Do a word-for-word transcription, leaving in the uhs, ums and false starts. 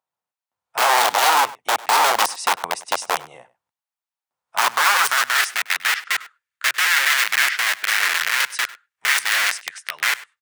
Ролл-баллы и пиво без всякого стеснения. Албаны разобрались на подушках, которые были брошены прямо в улице, возле райских столов,